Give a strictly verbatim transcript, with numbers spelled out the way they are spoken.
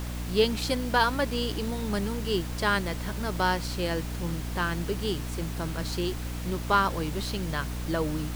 ꯌꯦꯡꯁꯤꯟꯕ ꯑꯃꯗꯤ ꯏꯃꯨꯡ ꯃꯅꯨꯡꯒꯤ ꯆꯥꯅ ꯊꯛꯅꯕ ꯁꯦꯜ ꯊꯨꯝ ꯇꯥꯟꯕꯒꯤ ꯁꯤꯟꯐꯝ ꯑꯁꯤ ꯅꯨꯄꯥ ꯑꯣꯏꯕꯁꯤꯡꯅ ꯂꯧꯏ꯫